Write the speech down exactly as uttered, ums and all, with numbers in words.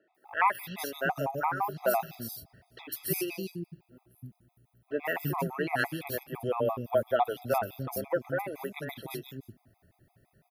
action that allows us to see the natural reaction, if you will, of what God has done. So when we're praying, we can actually